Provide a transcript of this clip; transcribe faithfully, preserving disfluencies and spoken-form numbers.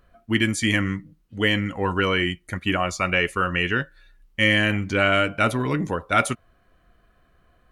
we didn't see him win or really compete on a Sunday for a major. And uh, that's what we're looking for. That's what